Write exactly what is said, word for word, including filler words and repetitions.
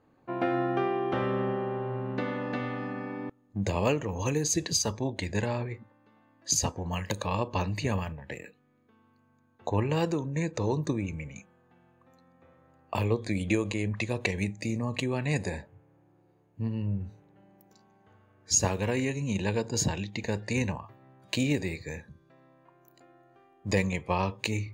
දවල් රෝහලේ සිට සපෝ ගෙදර ආවේ සපු මල්ට කා පන්ති යවන්නටය. කොල්ලාද උන්නේ තෝන්තු වීමිනි. අලුත් වීඩියෝ ගේම් ටිකක් ඇවිත් තියනවා කිව්වා නේද? හ්ම්. සාගරයියගෙන් ඉල්ලගත්ත සල්ලි ටිකක් තියෙනවා. කීයද ඒක? දැන් එපාක්කේ